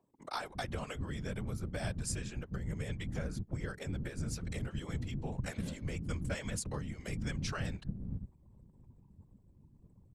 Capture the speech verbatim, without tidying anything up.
I, I don't agree that it was a bad decision to bring him in, because we are in the business of interviewing people, and if you make them famous or you make them trend,